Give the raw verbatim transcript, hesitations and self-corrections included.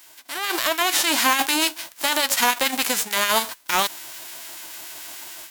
And I'm, I'm actually happy that it's happened because now I'll